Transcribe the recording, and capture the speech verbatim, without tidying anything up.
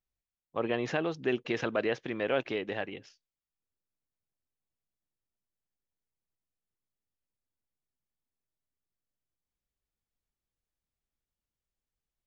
Organízalos del que salvarías primero al que dejarías.